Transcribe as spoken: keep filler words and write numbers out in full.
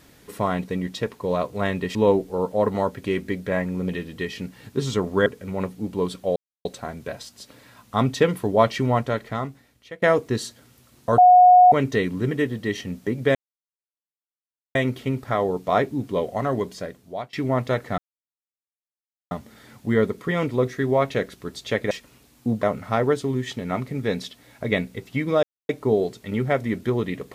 find than your typical outlandish Hublot or Audemars Piguet Big Bang limited edition. This is a rare and one of Hublot's all-time bests. I'm Tim for Watch You Want dot com. Check out this Art Fuente limited edition Big Bang King Power by Hublot on our website, Watch You Want dot com. We are the pre-owned luxury watch experts. Check it out. Hublot out in high resolution, and I'm convinced, again, if you like gold and you have the ability to